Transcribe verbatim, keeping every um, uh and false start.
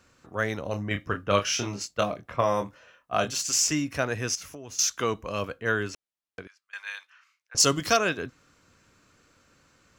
rain on me productions dot com, uh, just to see kind of his full scope of areas that he's been in. And so we kind of